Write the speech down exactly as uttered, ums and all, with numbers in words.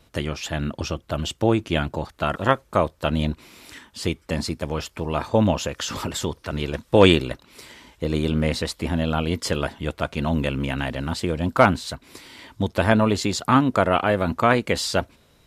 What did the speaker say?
että jos hän osoittaa myös poikiaan kohtaan rakkautta, niin sitten siitä voisi tulla homoseksuaalisuutta niille pojille. Eli ilmeisesti hänellä oli itsellä jotakin ongelmia näiden asioiden kanssa. Mutta hän oli siis ankara aivan kaikessa